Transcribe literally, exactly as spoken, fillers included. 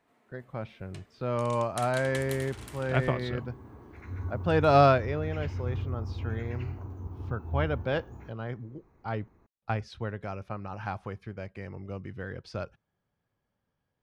Great question. So I played. I thought so. I played uh, Alien Isolation on stream for quite a bit, and I, I, I swear to God, if I'm not halfway through that game, I'm gonna be very upset.